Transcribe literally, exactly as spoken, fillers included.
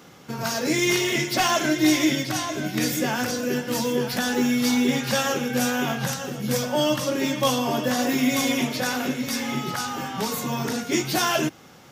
ولی کردی یه ذره نوکری کردم، یه عمری مادری کردی، بزرگی کردی.